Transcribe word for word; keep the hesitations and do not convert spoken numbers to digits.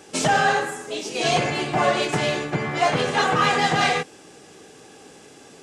Schatz, ich geh in die Politik, wenn ich auf meine Rechte